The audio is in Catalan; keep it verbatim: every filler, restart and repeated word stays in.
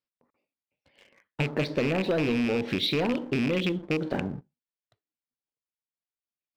El castellà és la llengua oficial i més important.